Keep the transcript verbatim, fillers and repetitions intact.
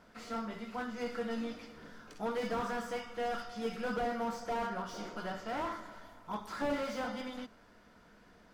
Mais du point de vue économique, on est dans un secteur qui est globalement stable en chiffre d'affaires, en très légère diminution.